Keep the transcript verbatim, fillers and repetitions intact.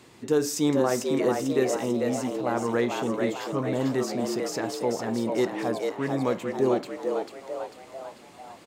It does seem does like seem the Adidas like and Yeezy collaboration, collaboration is tremendously successful. I mean, it has pretty much built